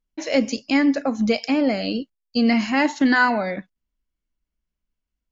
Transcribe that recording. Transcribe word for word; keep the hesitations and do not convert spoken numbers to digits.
At the end of the alley in half an hour.